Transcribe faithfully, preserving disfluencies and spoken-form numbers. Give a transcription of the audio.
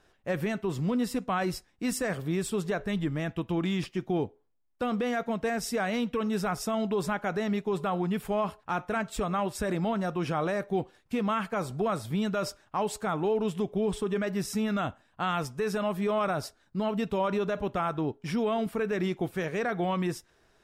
eventos municipais e serviços de atendimento turístico. Também acontece a entronização dos acadêmicos da Unifor, a tradicional cerimônia do jaleco, que marca as boas-vindas aos calouros do curso de medicina, às dezenove horas, no auditório deputado João Frederico Ferreira Gomes,